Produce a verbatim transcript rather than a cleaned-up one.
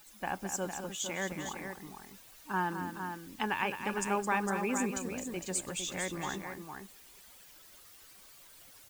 the episodes were shared more. Um, um, and I, there was no rhyme or reason to it. They just were shared more.